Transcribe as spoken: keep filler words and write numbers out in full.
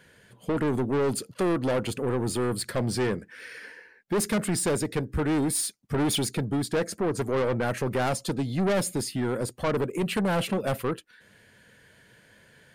holder of the world's third largest oil reserves, comes in. This country says it can produce, producers can boost exports of oil and natural gas to the U S this year as part of an international effort